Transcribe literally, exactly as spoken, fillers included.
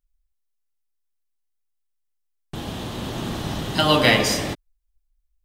Hello guys,